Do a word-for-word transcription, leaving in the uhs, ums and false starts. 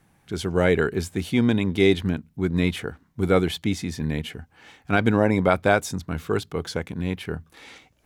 as a writer is the human engagement with nature, with other species in nature. And I've been writing about that since my first book, Second Nature.